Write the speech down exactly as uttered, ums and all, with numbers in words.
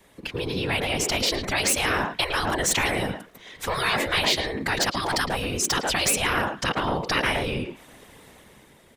Community radio station three C R in Melbourne, Australia. For more information, go to w w w dot three c r dot org dot a u.